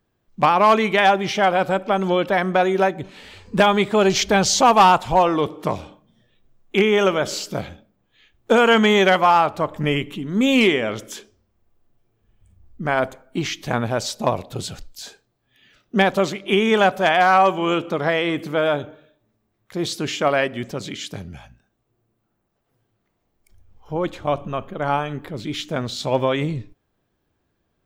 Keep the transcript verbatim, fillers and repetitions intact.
Bár alig elviselhetetlen volt emberileg, de amikor Isten szavát hallotta, élvezte, örömére váltak néki. Miért? Mert Istenhez tartozott. Mert az élete el volt rejtve Krisztussal együtt az Istenben. Hogy hatnak ránk az Isten szavai?